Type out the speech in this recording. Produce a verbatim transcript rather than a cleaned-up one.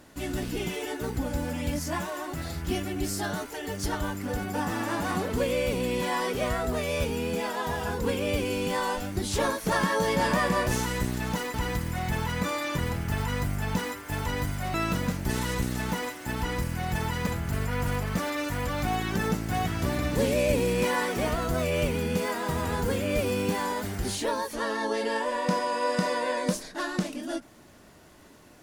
In the heat and the word is out, giving you something to talk about. We are, yeah, we are, we are the Surefire with us. We are, yeah, we are, we are the Surefire with us.